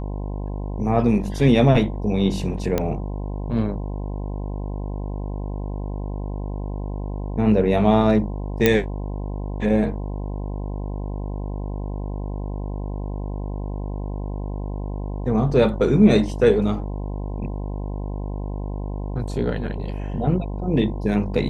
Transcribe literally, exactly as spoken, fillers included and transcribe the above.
まあでも普通に山行ってもいいし、もちろん。うん。なんだろう、山行って、えでもあとやっぱ海は行きたいよな。間違いないね。なんだかんだ言ってなんかい